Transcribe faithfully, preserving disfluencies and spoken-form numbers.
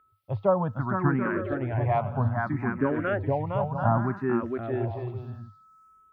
Let's start with the returning, returning I have for Sushi Donut, Donut uh, which is, uh, which is